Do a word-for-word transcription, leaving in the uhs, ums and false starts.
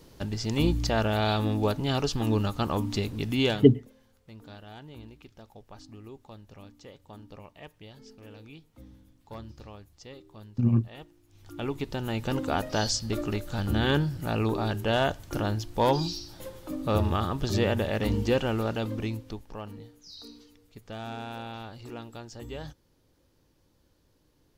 Nah, di sini cara membuatnya harus menggunakan objek. Jadi yang lingkaran yang ini kita kopas dulu, Ctrl C, Ctrl F ya. Sekali lagi Ctrl C, Ctrl F. Lalu kita naikkan ke atas, diklik kanan, lalu ada transform, eh, maaf saya ada arranger, lalu ada bring to front ya. Kita hilangkan saja.